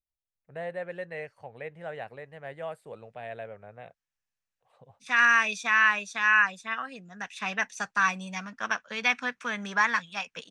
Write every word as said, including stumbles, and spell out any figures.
ได้ได้ไปเล่นในของเล่นที่เราอยากเล่นใช่ไหมย่อส่วนลงไปอะไรแบบนั้นน่ะใช่ๆๆๆอ้อเห็นมันแบบใช้แบบสไตล์นี้นะมันก็แบบเฮ้ยได้เพลิดเพลินมีบ้านหลังใหญ่ไป